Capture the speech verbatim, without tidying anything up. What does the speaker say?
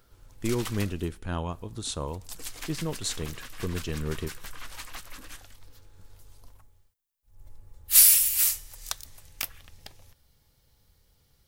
The augmentative power of the soul is not distinct from the generative.